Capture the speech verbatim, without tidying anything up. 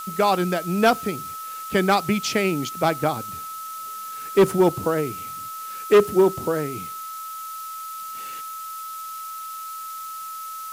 God in that nothing cannot be changed by God. If we'll pray. If we'll pray.